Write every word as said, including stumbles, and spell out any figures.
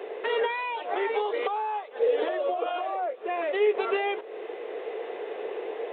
People fight! People fight! Need the damn